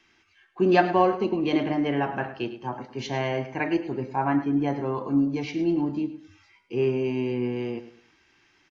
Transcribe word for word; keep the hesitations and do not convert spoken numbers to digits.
Quindi a volte conviene prendere la barchetta perché c'è il traghetto che fa avanti e indietro ogni dieci minuti e